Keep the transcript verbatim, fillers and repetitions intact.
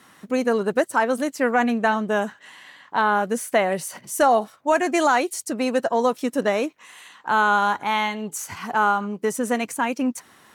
breathe a little bit. I was literally running down the, uh, the stairs. So what a delight to be with all of you today. Uh, and um, this is an exciting time.